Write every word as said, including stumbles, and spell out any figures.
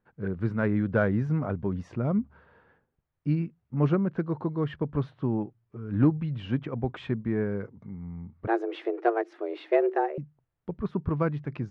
wyznaje judaizm albo islam i możemy tego kogoś po prostu lubić, żyć obok siebie, razem świętować swoje święta i po prostu prowadzić takie